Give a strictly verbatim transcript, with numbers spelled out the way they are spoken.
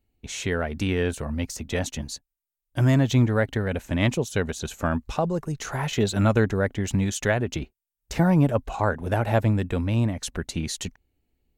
share ideas, or make suggestions. A managing director at a financial services firm publicly trashes another director's new strategy, tearing it apart without having the domain expertise to